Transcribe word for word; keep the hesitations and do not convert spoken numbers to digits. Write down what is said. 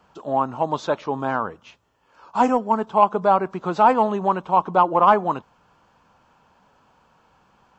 on homosexual marriage. I don't want to talk about it because I only want to talk about what I want to.